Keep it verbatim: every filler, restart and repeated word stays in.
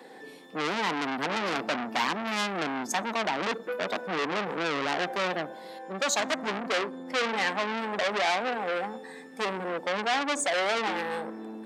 Nghĩa là mình phải nói là tình cảm ngoan, mình sống có đạo đức, có trách nhiệm với mọi người là ok rồi. Mình có sở thích gì không chị? Khi mà hôn nhân đổ vỡ rồi á thì mình cũng có cái sự là